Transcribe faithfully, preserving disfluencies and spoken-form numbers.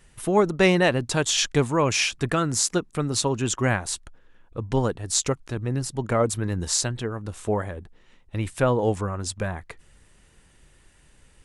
Before the bayonet had touched Gavroche, the gun slipped from the soldier's grasp. A bullet had struck the municipal guardsman in the center of the forehead, and he fell over on his back.